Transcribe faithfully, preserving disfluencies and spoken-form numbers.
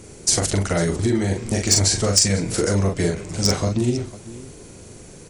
w tym kraju. Wiemy, jakie są sytuacje w Europie Zachodniej.